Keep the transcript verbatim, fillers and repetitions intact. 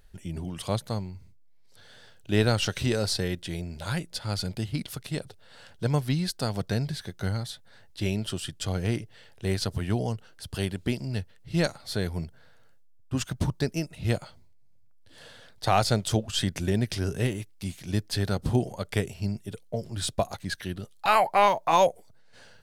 i en hul træstamme. Lettere chokeret sagde Jane, nej, Tarzan, det er helt forkert. Lad mig vise dig, hvordan det skal gøres. Jane tog sit tøj af, lagde sig på jorden, spredte benene. Her, sagde hun, du skal putte den ind her. Tarzan tog sit lændeklæde af, gik lidt tættere på og gav hende et ordentligt spark i skridtet. Au, au, au!